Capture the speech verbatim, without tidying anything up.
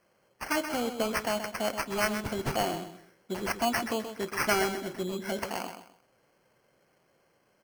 Taipei based architect Yang Taipei is responsible for the design of the new hotel.